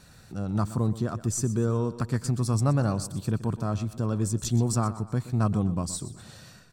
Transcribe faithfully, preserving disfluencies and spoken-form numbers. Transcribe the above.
na frontě a ty jsi byl, tak jak jsem to zaznamenal z tvých reportáží v televizi, přímo v zákopech na Donbasu.